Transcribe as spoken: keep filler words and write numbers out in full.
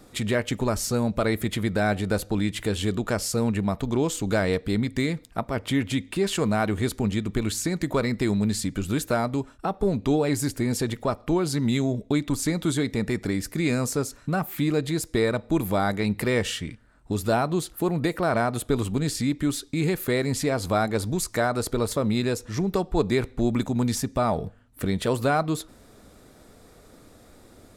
de articulação para a efetividade das políticas de educação de Mato Grosso, o GAEP-M T, a partir de questionário respondido pelos cento e quarenta e um municípios do estado, apontou a existência de quatorze mil oitocentos e oitenta e três crianças na fila de espera por vaga em creche. Os dados foram declarados pelos municípios e referem-se às vagas buscadas pelas famílias junto ao poder público municipal. Frente aos dados,